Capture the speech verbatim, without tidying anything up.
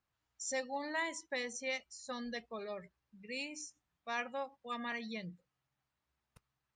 Según la especie son de color gris, pardo o amarillento.